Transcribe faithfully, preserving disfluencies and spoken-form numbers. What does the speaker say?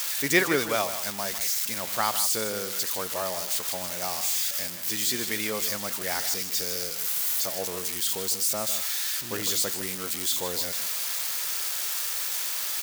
They did it really well, and like, you know, props to, to Cory Barlog for pulling it off. And did you see the video of him like reacting to to all the review scores and stuff, where he's just like reading review scores and